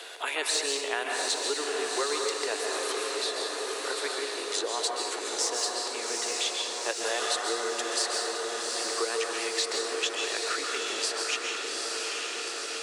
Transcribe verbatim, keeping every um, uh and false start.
I have seen animals literally worried to death by fleas, perfectly exhausted from incessant irritation, that lamps burned to the sky and gradually extinguished by a creeping consumption.